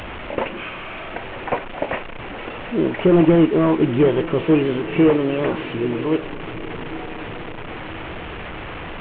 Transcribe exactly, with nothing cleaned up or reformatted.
Can I get it all together, because these are a pain in the ass, usually.